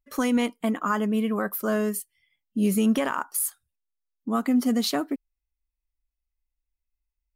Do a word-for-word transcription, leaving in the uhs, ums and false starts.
deployment and automated workflows using GitOps. Welcome to the show.